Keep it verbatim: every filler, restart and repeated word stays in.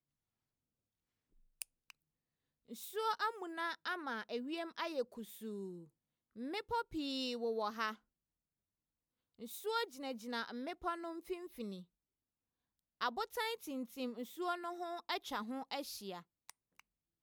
Nsuo amuna ama ewiem ayɛ kusuu. Mmepɔ pii wowɔ ha. Nsuo gyinagyina mmepɔ no mfimfini. Abotan tintim nsuo no ho atwa ho ahyia.